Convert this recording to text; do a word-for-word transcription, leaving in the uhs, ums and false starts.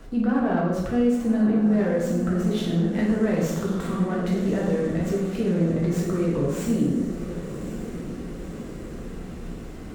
Ibarra was placed in an embarrassing position, and the rest looked from one to the other as if fearing a disagreeable scene.